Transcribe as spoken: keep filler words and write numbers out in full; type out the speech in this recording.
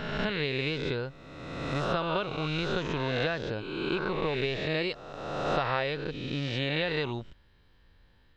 railway च दिसंबर उन्नी सौ चरुंजा च इक प्रोबेशनरी सहायक इंजीनियर दे रूप